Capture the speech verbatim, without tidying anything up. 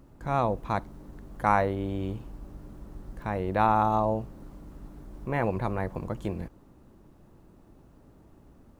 ข้าวผัดไก่ไข่ดาวแม่ผมทำอะไรผมก็กินนะ